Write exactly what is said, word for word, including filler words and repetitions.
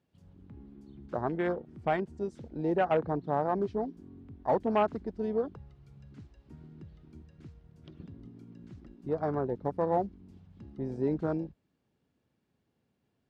Da haben wir feinstes Leder-Alcantara-Mischung, Automatikgetriebe. Hier einmal der Kofferraum, wie Sie sehen können.